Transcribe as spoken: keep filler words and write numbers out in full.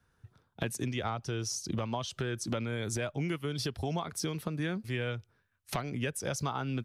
als Indie-Artist, über Moshpits, über eine sehr ungewöhnliche Promo-Aktion von dir. Wir fangen jetzt erstmal an mit